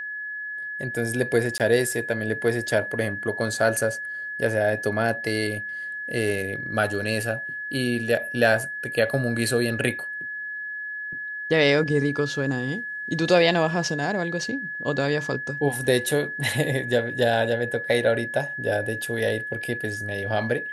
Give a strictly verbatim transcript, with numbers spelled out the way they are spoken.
Entonces le puedes echar ese, también le puedes echar, por ejemplo, con salsas, ya sea de tomate, eh, mayonesa, y le, le das- te queda como un guiso bien rico. Ya veo qué rico suena, ¿eh? ¿Y tú todavía no vas a cenar o algo así? ¿O todavía falta? Uf, de hecho, ya, ya, ya me toca ir ahorita, ya de hecho voy a ir porque pues me dio hambre.